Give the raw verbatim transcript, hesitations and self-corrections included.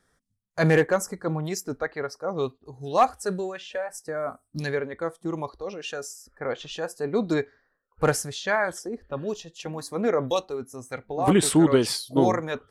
Американские коммунисты так и рассказывают. ГУЛАГ це було щастя. Наверняка в тюрмах теж зараз, коротше, щастя. Люди просвіщаються, їх там учать чомусь. Вони працюють за зарплату, в лісу коротше, десь, кормять.